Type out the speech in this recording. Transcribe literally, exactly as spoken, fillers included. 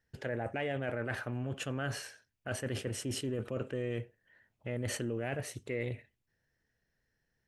estar en la playa, me relaja mucho más hacer ejercicio y deporte en ese lugar, así que